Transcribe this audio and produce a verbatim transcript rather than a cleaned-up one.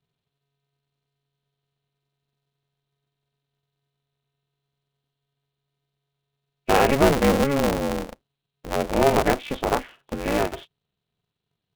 تقريبا بيقولوا هو ما جابش صلاح كلية بس